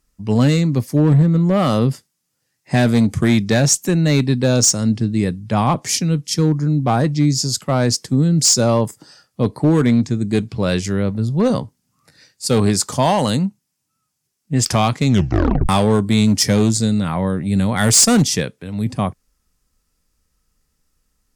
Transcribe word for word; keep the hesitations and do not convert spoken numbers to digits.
blame before him in love, having predestinated us unto the adoption of children by Jesus Christ to himself, according to the good pleasure of his will. So his calling is talking about our being chosen, our, you know, our sonship. And we talk